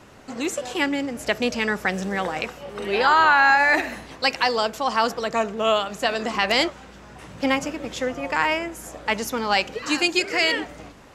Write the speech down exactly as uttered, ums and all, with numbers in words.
Lucy Camden and Stephanie Tanner are friends in real life. We are. Like, I loved Full House, but like, I love Seventh Heaven. Can I take a picture with you guys? I just want to like, do you think you could